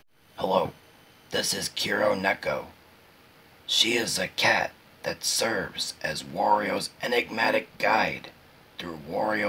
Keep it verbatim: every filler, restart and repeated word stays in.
Hello, this is Kiro Neko. She is a cat that serves as Wario's enigmatic guide through Wario